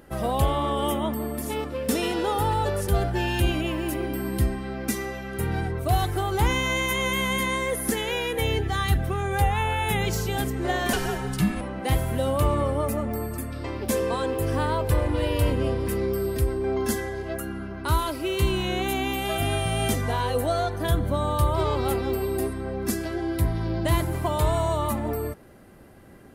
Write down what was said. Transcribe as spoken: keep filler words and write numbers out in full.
Calls me, Lord, to thee, for cleansing in thy precious blood that flowed on Calvary. I hear thy welcome voice that calls